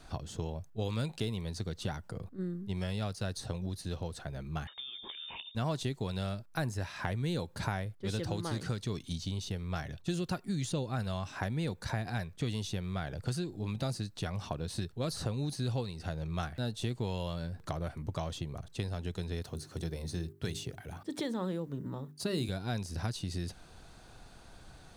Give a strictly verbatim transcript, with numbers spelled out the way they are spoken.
好说我们给你们这个价格，嗯，你们要在成屋之后才能卖。然后结果呢，案子还没有开，有的投资客就已经先卖了，就是说他预售案哦，还没有开案就已经先卖了。可是我们当时讲好的是，我要成屋之后你才能卖，那结果搞得很不高兴嘛，建商就跟这些投资客就等于是对起来了。这建商很有名吗？这个案子它其实